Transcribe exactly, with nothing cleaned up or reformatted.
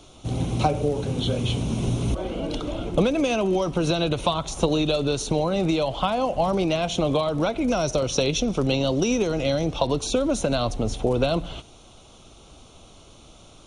type organization. A Minuteman Award presented to Fox Toledo this morning. The Ohio Army National Guard recognized our station for being a leader in airing public service announcements for them.